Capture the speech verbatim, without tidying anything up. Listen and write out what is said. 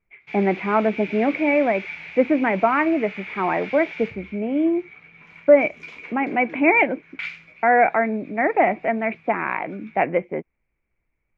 And the child is thinking, okay, like, this is my body, this is how I work, this is me. But my, my parents are, are nervous and they're sad that this is